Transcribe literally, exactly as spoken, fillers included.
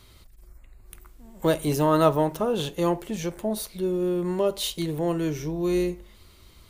Ouais, ils ont un avantage et en plus, je pense le match, ils vont le jouer.